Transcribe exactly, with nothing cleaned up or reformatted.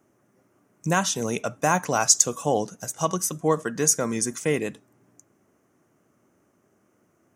Nationally, a backlash took hold as public support for disco music faded.